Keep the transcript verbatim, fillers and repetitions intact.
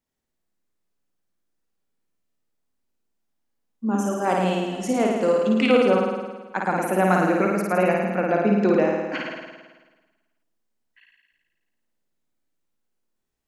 Más hogareño, ¿cierto? Incluso, acá me está llamando, yo creo que es para ir a comprar la pintura.